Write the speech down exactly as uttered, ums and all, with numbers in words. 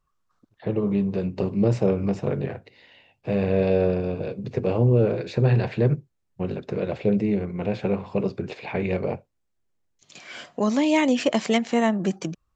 حلو جدا. طب مثلا مثلا يعني آه بتبقى هو شبه الأفلام، ولا بتبقى الأفلام دي ملهاش علاقة خالص باللي في الحقيقة بقى؟ والله يعني في افلام فعلا بتبقى